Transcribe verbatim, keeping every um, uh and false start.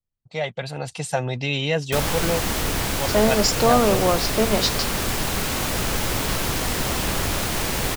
Que hay personas que están muy divididas. Yo por lo, por mi And the parte, story digamos, was finished.